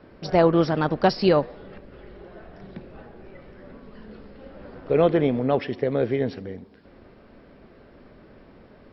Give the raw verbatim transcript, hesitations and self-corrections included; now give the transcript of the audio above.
d'euros en educació. Que no tenim un nou sistema de finançament.